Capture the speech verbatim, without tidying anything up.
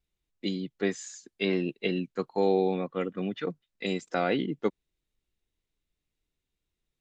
Y pues él, él tocó, me acuerdo mucho, eh, estaba ahí,